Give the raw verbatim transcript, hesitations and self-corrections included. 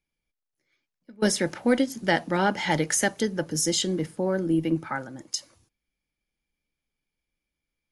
It was reported that Robb had accepted the position before leaving Parliament.